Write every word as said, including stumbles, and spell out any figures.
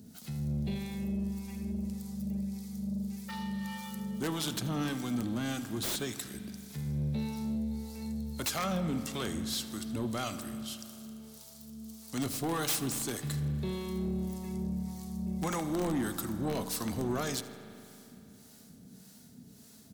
There was a time when the land was sacred, a time and place with no boundaries, when the forests were thick, when a warrior could walk from horizon